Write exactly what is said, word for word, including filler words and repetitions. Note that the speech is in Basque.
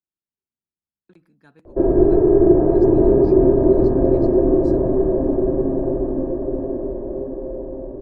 Kontrolik gabeko pertsonak ez dira oso interesgarriak izaten.